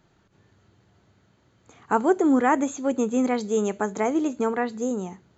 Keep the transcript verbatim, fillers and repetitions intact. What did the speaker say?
а вот и мурада сегодня день рождения поздравили с днем рождения